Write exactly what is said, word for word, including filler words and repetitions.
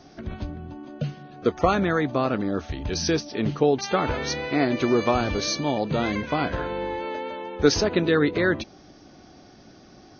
The primary bottom air feed assists in cold startups and to revive a small dying fire. The secondary air